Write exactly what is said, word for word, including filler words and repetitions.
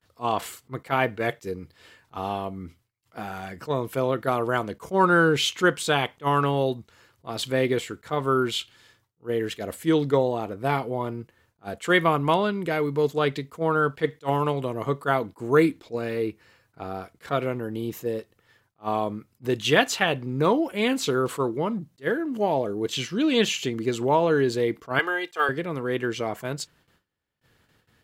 off Mekhi Becton. Um, uh, Clelin got around the corner, strip sacked Darnold. Las Vegas recovers. Raiders got a field goal out of that one. Uh, Trayvon Mullen, guy we both liked at corner, picked Darnold on a hook route. Great play. Uh, cut underneath it. Um, the Jets had no answer for one Darren Waller, which is really interesting because Waller is a primary target on the Raiders offense.